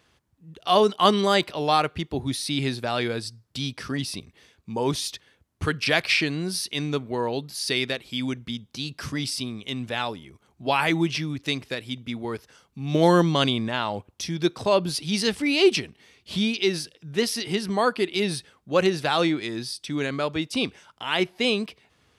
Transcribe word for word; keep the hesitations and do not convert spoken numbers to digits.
unlike a lot of people who see his value as decreasing. Most projections in the world say that he would be decreasing in value. Why would you think that he'd be worth more money now to the clubs? He's a free agent. He is this his market is what his value is to an M L B team. I think